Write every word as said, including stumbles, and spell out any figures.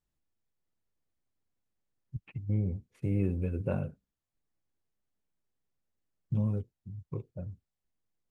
Sí, sí, es verdad. No es importante.